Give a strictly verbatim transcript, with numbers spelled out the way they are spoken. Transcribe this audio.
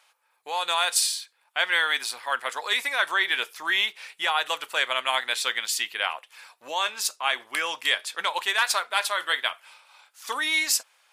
Well, no, that's... I haven't ever made this a hard and fast rule. Anything I've rated a three, yeah, I'd love to play it, but I'm not necessarily going to seek it out. Ones, I will get. Or no, okay, that's how, that's how I break it down. Threes,